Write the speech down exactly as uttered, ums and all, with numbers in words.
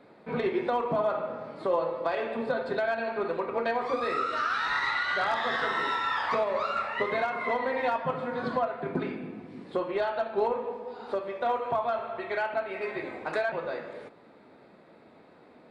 Without power. So wire చూసా చిన్నగానే ఉంటుంది, ముట్టుకుంటే ఏమొస్తుంది, షాక్ వస్తుంది. So so there are so many opportunities for triple E. So we are the core. So without power we cannot run anything. అంతేనా పోతాయి.